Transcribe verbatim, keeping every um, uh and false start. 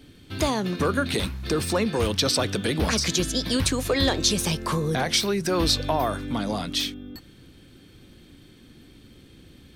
Them. Burger King. They're flame broiled just like the big ones. I could just eat you two for lunch. Yes, I could. Actually, those are my lunch.